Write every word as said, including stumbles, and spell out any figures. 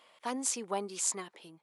Fancy Wendy snapping.